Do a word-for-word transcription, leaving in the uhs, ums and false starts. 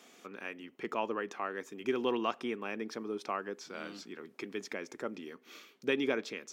and you pick all the right targets and you get a little lucky in landing some of those targets, uh, mm. so, you know, convince guys to come to you, then you got a chance.